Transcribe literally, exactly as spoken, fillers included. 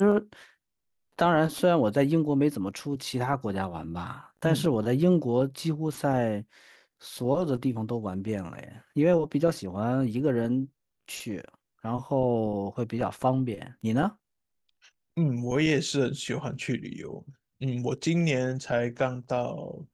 就是当然，虽然我在英国没怎么出其他国家玩吧，但是嗯我在英国几乎在所有的地方都玩遍了耶，因为我比较喜欢一个人去，然后会比较方便。你呢？嗯，我也是很喜欢去旅游。嗯，我今年才刚到